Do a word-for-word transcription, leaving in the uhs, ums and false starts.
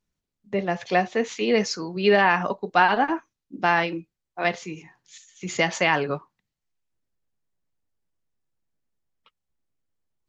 de las clases, sí, de su vida ocupada, va a, a ver si, si se hace algo.